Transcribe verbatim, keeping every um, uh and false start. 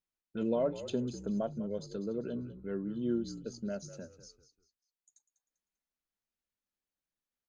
The large tins the mutton was delivered in were reused as mess tins.